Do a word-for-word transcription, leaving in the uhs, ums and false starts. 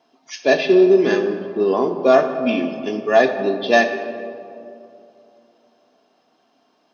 especially the man with the long dark beard and bright blue jacket.